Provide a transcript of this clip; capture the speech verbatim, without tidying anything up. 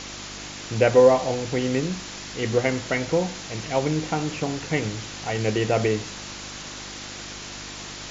Deborah Ong Hui Min, Abraham Frankel, and Alvin Tan Cheong Kheng are in the database.